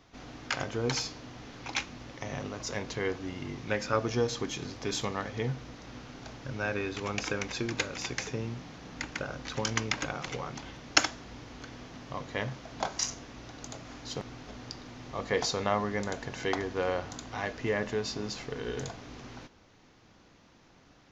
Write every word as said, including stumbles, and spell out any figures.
address, and let's enter the next hop address, which is this one right here, and that is one seventy-two dot sixteen dot twenty dot one. Okay. So okay, so now we're gonna configure the I P addresses for